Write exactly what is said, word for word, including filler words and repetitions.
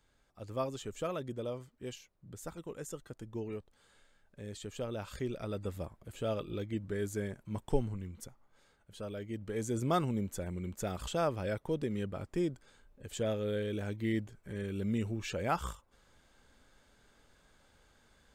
הדבר הזה שאפשר להגיד עליו, יש בסך הכל עשר קטגוריות שאפשר להכיל על הדבר. אפשר להגיד באיזה מקום הוא נמצא. אפשר להגיד באיזה זמן הוא נמצא. אם הוא נמצא עכשיו, היה קודם, יהיה בעתיד. אפשר להגיד למי הוא שייך.